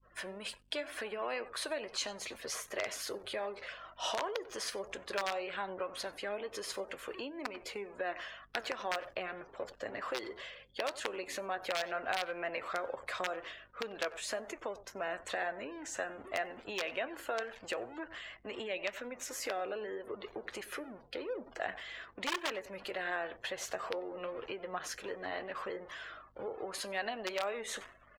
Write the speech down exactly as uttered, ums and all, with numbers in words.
för mycket. För jag är också väldigt känslig för stress. Och jag har lite svårt att dra i handbromsen. För jag har lite svårt att få in i mitt huvud att jag har en pott energi. Jag tror liksom att jag är någon övermänniska och har hundra procent i pott med träning. Sen en egen för jobb. En egen för mitt sociala liv. Och det, och det funkar ju inte. Och det är väldigt mycket det här prestation och i den maskulina energin. Och, och som jag nämnde, jag är ju så